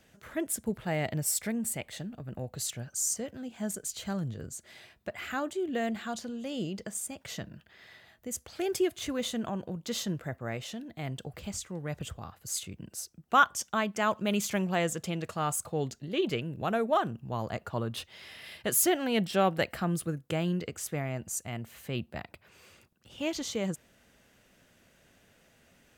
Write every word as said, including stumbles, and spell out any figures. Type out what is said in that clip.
Principal player in a string section of an orchestra certainly has its challenges, but how do you learn how to lead a section? There's plenty of tuition on audition preparation and orchestral repertoire for students, but I doubt many string players attend a class called Leading one oh one while at college. It's certainly a job that comes with gained experience and feedback. Here to share his